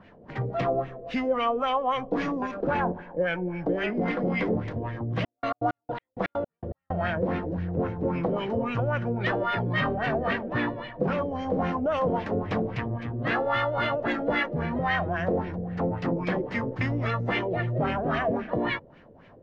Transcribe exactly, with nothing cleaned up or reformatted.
Make you feel so fine.